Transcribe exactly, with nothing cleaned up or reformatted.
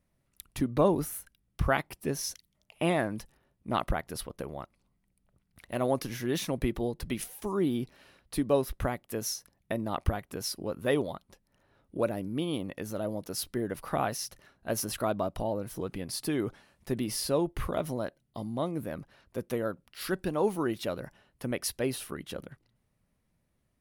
to both practice and not practice what they want. And I want the traditional people to be free to both practice and not practice what they want. What I mean is that I want the Spirit of Christ, as described by Paul in Philippians two, to be so prevalent among them that they are tripping over each other to make space for each other.